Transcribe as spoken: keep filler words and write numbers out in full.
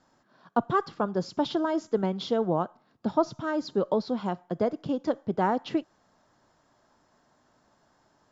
Apart from the specialised dementia ward, the hospice will also have a dedicated paediatric